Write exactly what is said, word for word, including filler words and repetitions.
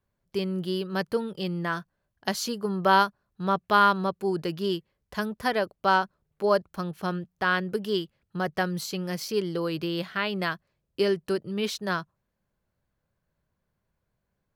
ꯇꯤꯟꯒꯤ ꯃꯇꯨꯡ ꯏꯟꯅ ꯑꯁꯤꯒꯨꯝꯕ ꯃꯄꯥ ꯃꯄꯨꯗꯒꯤ ꯊꯪꯊꯔꯛꯄ ꯄꯣꯠ ꯐꯪꯐꯝ ꯇꯥꯟꯕꯒꯤ ꯃꯇꯝꯁꯤꯡ ꯑꯁꯤ ꯂꯣꯏꯔꯦ ꯍꯥꯏꯅ ꯏꯜꯇꯨꯠꯃꯤꯁꯅ